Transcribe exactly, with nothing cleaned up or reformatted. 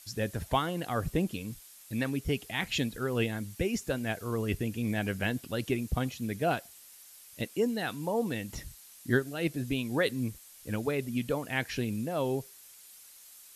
that define our thinking, and then we take actions early on based on that early thinking, that event, like getting punched in the gut. And in that moment, your life is being written in a way that you don't actually know